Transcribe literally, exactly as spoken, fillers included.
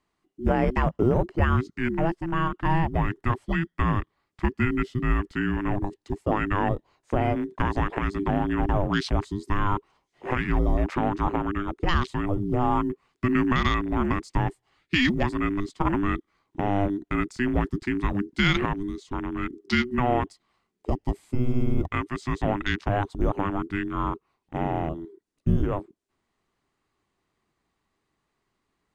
They don't look young. What's the matter? Like athlete, uh, took the initiative to, you know, to find out from, cause like, how's it going, you know, the resources there. Hey, hello, Charger, how are you? Please say one. The new meta and all that stuff. He wasn't in this tournament, um, and it seemed like the teams that we did have in this tournament did not put the full emphasis on Aatrox, Warhammer, Dinger, um, yeah.